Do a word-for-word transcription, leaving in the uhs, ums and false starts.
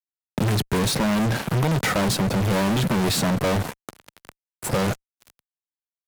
his baseline. I'm going to try something here. I'm just going to use sample for